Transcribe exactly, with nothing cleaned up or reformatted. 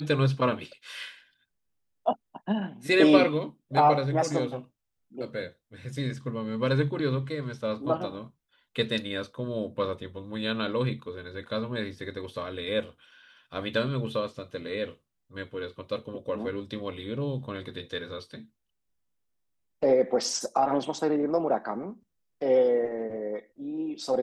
no es para mí. Sin Sí, embargo, me ah, parece me has contado. curioso, Pepe, sí, discúlpame, me parece curioso que me estabas No, no, contando que tenías como pasatiempos muy analógicos. En ese caso me dijiste que te gustaba leer. A mí también me gusta bastante leer. ¿Me podrías contar como cuál fue el no. último libro con el que te interesaste? Eh, pues ahora mismo estoy leyendo Murakami, eh, y sobre